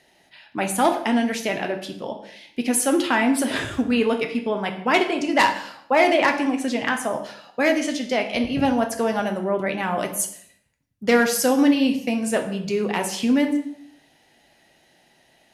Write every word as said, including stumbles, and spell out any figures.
myself and understand other people. Because sometimes we look at people and like, why did they do that? Why are they acting like such an asshole? Why are they such a dick? And even what's going on in the world right now, it's, there are so many things that we do as humans